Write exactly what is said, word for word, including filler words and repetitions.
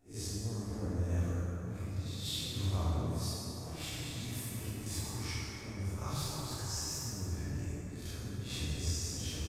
is more important than ever. She provides. She thinking this push with us consistently depending determination is essential.